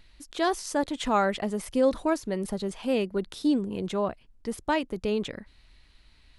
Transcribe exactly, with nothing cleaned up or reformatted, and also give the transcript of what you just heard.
It's just such a charge as a skilled horseman such as Haig would keenly enjoy, despite the danger.